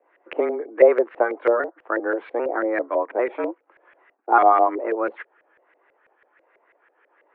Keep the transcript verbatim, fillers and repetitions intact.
King David Center for Nursing and Rehabilitation. Um, it was